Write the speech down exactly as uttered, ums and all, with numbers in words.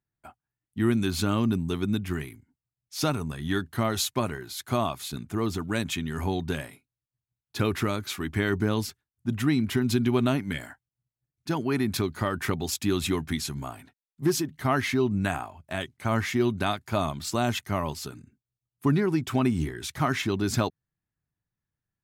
You're in the zone and living the dream. Suddenly, your car sputters, coughs, and throws a wrench in your whole day. Tow trucks, repair bills, the dream turns into a nightmare. Don't wait until car trouble steals your peace of mind. Visit CarShield now at carshield.com slash Carlson. For nearly twenty years, CarShield has helped